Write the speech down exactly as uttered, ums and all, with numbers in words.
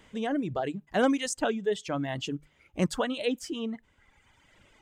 the enemy, buddy. And let me just tell you this, Joe Manchin. In twenty eighteen,